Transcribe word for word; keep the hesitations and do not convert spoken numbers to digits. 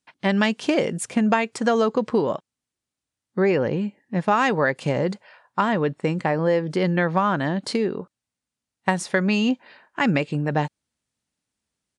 and my kids can bike to the local pool. Really, if I were a kid, I would think I lived in nirvana, too. As for me, I'm making the best.